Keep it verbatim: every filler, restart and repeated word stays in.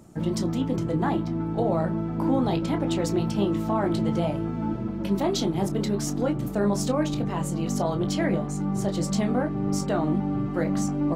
until deep into the night, or cool night temperatures maintained far into the day. Convention has been to exploit the thermal storage capacity of solid materials, such as timber, stone, bricks, or